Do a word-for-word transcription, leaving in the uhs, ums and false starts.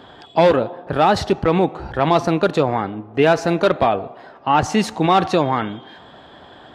और राष्ट्र प्रमुख रमाशंकर चौहान, दयाशंकर पाल, आशीष कुमार चौहान,